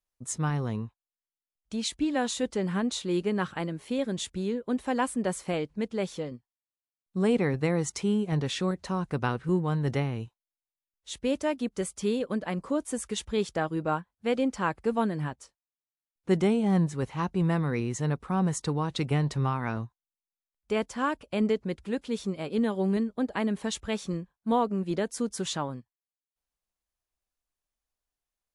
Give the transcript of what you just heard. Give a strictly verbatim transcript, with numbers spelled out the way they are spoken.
Smiling. Die Spieler schütteln Handschläge nach einem fairen Spiel und verlassen das Feld mit Lächeln. Later there is tea and a short talk about who won the day. Später gibt es Tee und ein kurzes Gespräch darüber, wer den Tag gewonnen hat. The day ends with happy memories and a promise to watch again tomorrow. Der Tag endet mit glücklichen Erinnerungen und einem Versprechen, morgen wieder zuzuschauen.